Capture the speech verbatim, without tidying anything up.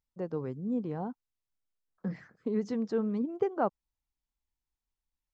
근데 너 웬일이야? 요즘 좀 힘든가